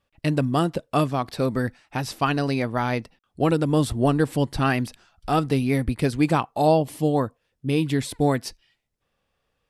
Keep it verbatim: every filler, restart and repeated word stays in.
And the month of October has finally arrived. One of the most wonderful times of the year because we got all four major sports